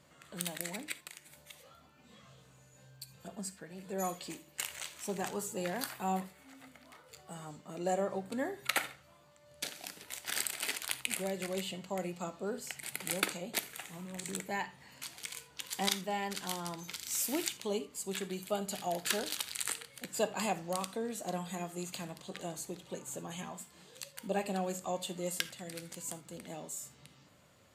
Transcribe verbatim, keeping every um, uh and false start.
another one. That one's pretty. They're all cute. So that was there. Um, um, a letter opener. Graduation party poppers. You okay? I don't know what to do with that. And then um, switch plates, which will be fun to alter. Except I have rockers. I don't have these kind of uh, switch plates in my house. But I can always alter this and turn it into something else.